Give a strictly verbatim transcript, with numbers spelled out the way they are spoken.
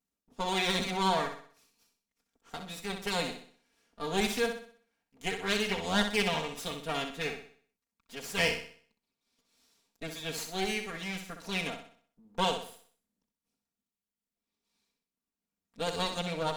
Oh, yeah, you are. I'm just going to tell you. Alicia, get ready to walk in on them sometime, too. Just saying. Is it a sleeve or used for cleanup? Both. Let, let, let me walk